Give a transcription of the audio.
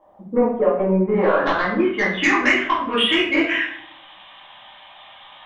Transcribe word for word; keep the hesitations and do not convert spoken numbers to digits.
qui organisait euh, la manif, bien sûr, mais sans embaucher des